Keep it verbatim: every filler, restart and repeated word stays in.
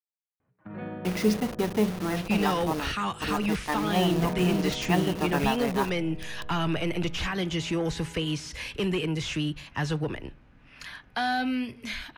Existe cierta influencia you know, how, how you find the industry, you know, being a woman um, and, and the challenges you also face in the industry as a woman. Um,